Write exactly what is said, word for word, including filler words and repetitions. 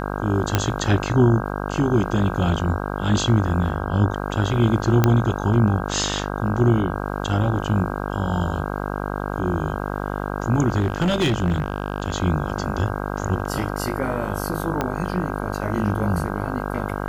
그 자식 잘 키우고, 키우고 있다니까 아주 안심이 되네. 어, 그 자식 얘기 들어보니까 거의 뭐 공부를 잘하고 좀, 어, 그 부모를 되게 편하게 해주는 자식인 것 같은데? 부럽다. 지, 지가 스스로 해주니까, 자기 주도 학습을 하니까